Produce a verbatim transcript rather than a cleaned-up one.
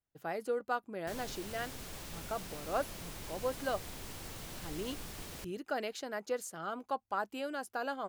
Wifi जोडपाक मेळनाशिल्ल्यान म्हाका बरोच धक्को बसलो. हालीं थीर कनॅक्शनाचेर सामको पातयेवन आसतालों हांव.